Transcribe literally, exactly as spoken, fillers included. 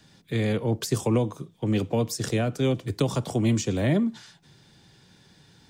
או פסיכולוג או מרפאות פסיכיאטריות בתוך התחומים שלהם,